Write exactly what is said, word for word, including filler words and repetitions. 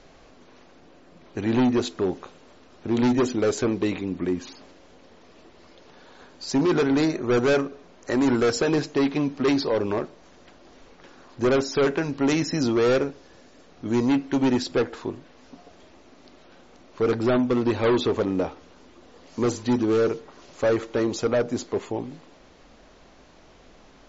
religious talk, religious lesson taking place. Similarly, whether any lesson is taking place or not, there are certain places where we need to be respectful. For example, the house of Allah, masjid where five times salat is performed.